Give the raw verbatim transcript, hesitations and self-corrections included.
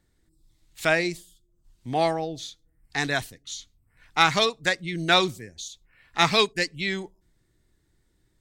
faith, morals, and ethics. I hope that you know this. I hope that you